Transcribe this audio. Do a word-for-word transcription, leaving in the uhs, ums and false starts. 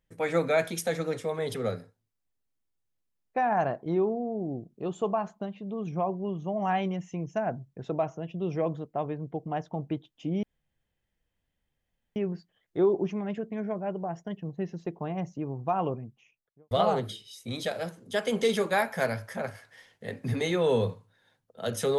Pra jogar, o que que você tá jogando ultimamente, brother? Cara, eu eu sou bastante dos jogos online, assim, sabe? Eu sou bastante dos jogos talvez um pouco mais competitivos. Eu ultimamente eu tenho jogado bastante, não sei se você conhece, o Valorant. Já ouviu Valorant, falar? sim, já, já tentei jogar, cara. Cara, é meio. Adicionou